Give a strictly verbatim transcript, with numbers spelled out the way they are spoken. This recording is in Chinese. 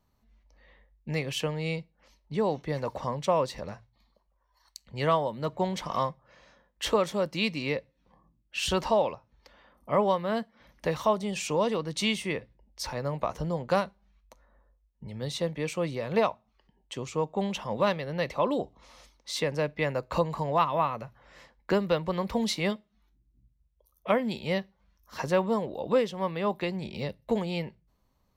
那个声音又变得狂躁起来。你让我们的工厂彻彻底底湿透了，而我们得耗尽所有的积蓄才能把它弄干。你们先别说颜料，就说工厂外面的那条路，现在变得坑坑洼洼的，根本不能通行。而你还在问我为什么没有给你供应